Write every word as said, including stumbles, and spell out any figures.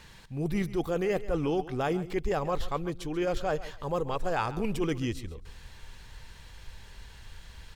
মুদির দোকানে একটা লোক লাইন কেটে আমার সামনে চলে আসায় আমার মাথায় আগুন জ্বলে গিয়েছিল।